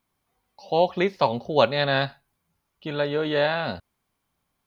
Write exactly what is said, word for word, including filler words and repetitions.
โค้กลิตรสองขวดเนี่ยนะกินอะไรเยอะแยะ